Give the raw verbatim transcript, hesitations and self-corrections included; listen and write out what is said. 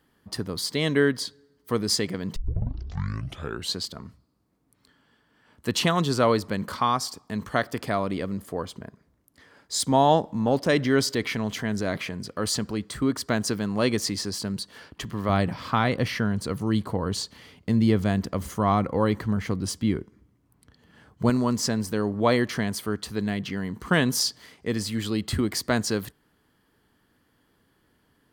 to those standards for the sake of the entire system. The challenge has always been cost and practicality of enforcement. Small, multi-jurisdictional transactions are simply too expensive in legacy systems to provide high assurance of recourse in the event of fraud or a commercial dispute. When one sends their wire transfer to the Nigerian prince, it is usually too expensive